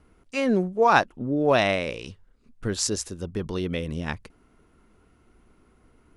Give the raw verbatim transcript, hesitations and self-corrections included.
In what way? Persisted the bibliomaniac.